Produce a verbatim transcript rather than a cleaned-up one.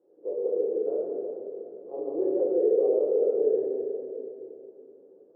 हम हमेशा से इबादत करते हैं